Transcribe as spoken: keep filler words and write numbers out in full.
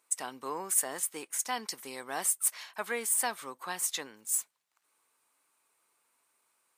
Istanbul says the extent of the arrests have raised several questions.